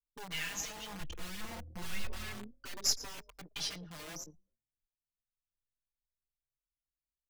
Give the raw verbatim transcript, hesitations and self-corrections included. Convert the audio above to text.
Mersingen mit Ulm, Neu-Ulm, Günzburg und Ichenhausen.